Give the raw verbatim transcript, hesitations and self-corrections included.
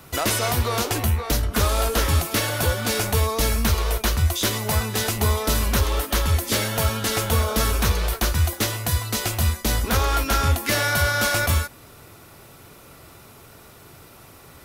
That sound good. Girl, want the bun. She want the bun. She want the bun. No, no, girl.